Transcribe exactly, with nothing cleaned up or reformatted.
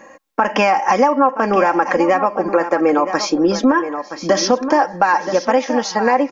perquè allà on el panorama cridava completament al pessimisme, de sobte va i apareix un escenari